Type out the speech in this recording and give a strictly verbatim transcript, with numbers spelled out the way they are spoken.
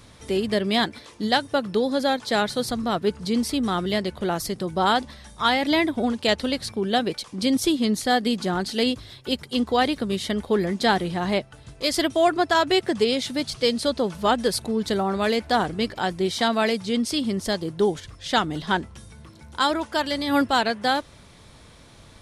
तेई दरमियान लगभग दो हज़ार चार सौ संभावित जिनसी मामलिਆਂ ਦੇ ਖੁਲਾਸੇ ਤੋਂ ਬਾਅਦ ਆਇਰਲੈਂਡ ਹੁਣ ਕੈਥੋਲਿਕ ਸਕੂਲਾਂ ਵਿੱਚ ਜਿਨਸੀ ਹਿੰਸਾ ਦੀ ਜਾਂਚ ਲਈ ਇੱਕ ਇਨਕੁਆਇਰੀ ਕਮਿਸ਼ਨ ਖੋਲ੍ਹਣ ਜਾ ਰਿਹਾ ਹੈ। ਇਸ ਰਿਪੋਰਟ ਮੁਤਾਬਿਕ ਦੇਸ਼ ਵਿੱਚ ਤਿੰਨ ਸੌ ਤੋਂ ਵੱਧ ਸਕੂਲ ਚਲਾਉਣ ਵਾਲੇ ਧਾਰਮਿਕ ਆਦੇਸ਼ਾਂ ਵਾਲੇ ਜਿਨਸੀ ਹਿੰਸਾ ਦੇ ਦੋਸ਼ ਸ਼ਾਮਿਲ ਹਨ। ਆਓ ਰੁਕ ਕਰ ਲੈਂਦੇ ਹਾਂ ਹੁਣ ਭਾਰਤ ਦਾ।